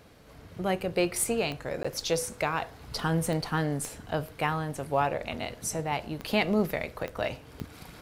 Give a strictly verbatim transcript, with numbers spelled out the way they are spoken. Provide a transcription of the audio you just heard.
like a big sea anchor that's just got tons and tons of gallons of water in it so that you can't move very quickly.